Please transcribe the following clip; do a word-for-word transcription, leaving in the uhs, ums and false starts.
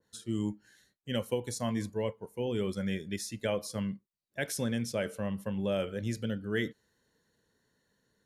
who, you know, focus on these broad portfolios, and they, they seek out some excellent insight from, from Lev. And he's been a great